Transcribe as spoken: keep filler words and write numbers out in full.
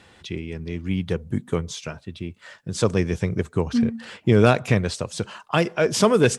and they read a book on strategy and suddenly they think they've got mm. it, you know, that kind of stuff. So I, I some of this